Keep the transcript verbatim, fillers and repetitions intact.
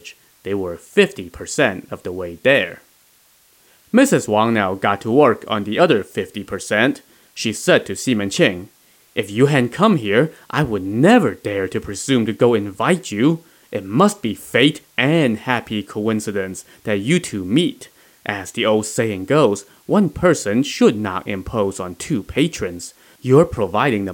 they were fifty percent of the way there. Missus Wang now got to work on the other fifty percent. She said to Xi Menqing, "If you hadn't come here, I would never dare to presume to go invite you. It must be fate and happy coincidence that you two meet. As the old saying goes, one person should not impose on two patrons. You're providing the